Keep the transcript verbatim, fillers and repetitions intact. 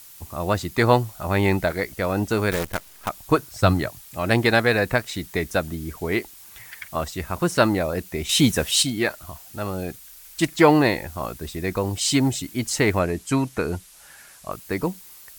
啊，我是德峰啊，欢迎大家交阮做伙来读学佛三要哦。咱今仔要来读是第十二回哦，是学佛三要的第四十四页哈。那么这种呢，吼、哦，就是咧讲心是一切法的主德哦。就是讲